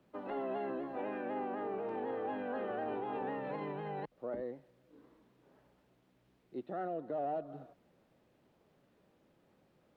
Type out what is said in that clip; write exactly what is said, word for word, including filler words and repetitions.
Pray. Eternal God,